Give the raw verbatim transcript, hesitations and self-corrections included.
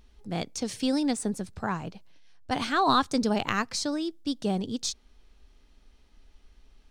to feeling a sense of pride. But how often do I actually begin each